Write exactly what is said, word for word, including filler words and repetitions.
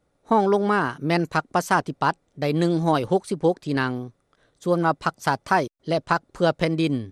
ห้องลงมาแม่นพรรคประชาธิปัตย์ได้หนึ่งร้อยหกสิบหกที่นั่งส่วนว่าพรรคชาติไทยและพรรคเพื่อแผ่นดิน